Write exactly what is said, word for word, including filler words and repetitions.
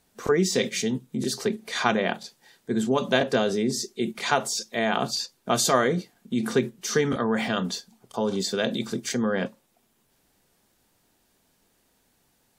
pre-section, you just click cut out, because what that does is it cuts out, oh, sorry, you click trim around. Apologies for that. You click trim around.